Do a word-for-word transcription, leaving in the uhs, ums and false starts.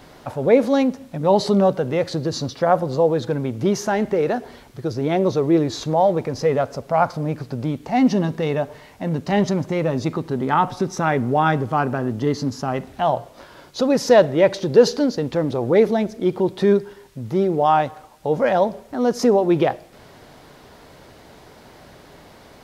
of a wavelength, and we also note that the extra distance traveled is always going to be d sine theta, because the angles are really small. We can say that's approximately equal to d tangent of theta, and the tangent of theta is equal to the opposite side y divided by the adjacent side L. So we said the extra distance in terms of wavelengths equal to dy over L, and let's see what we get.